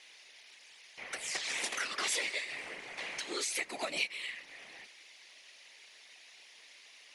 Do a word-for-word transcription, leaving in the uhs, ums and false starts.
博士、どうしてここに。